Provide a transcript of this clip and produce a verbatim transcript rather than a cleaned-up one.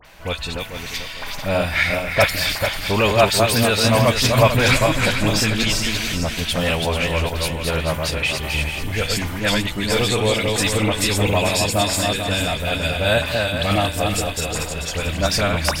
Watching up. Как Тула абсолютно не знал, как на синтезе, на чем я уважаю, что я на все Я могу не разговаривать, информация была на нас, на на на на на